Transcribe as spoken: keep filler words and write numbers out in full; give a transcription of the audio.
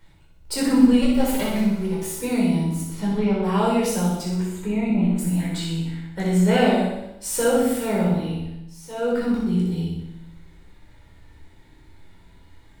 To complete this incomplete experience, simply allow yourself to experience the energy that is there so thoroughly, so completely.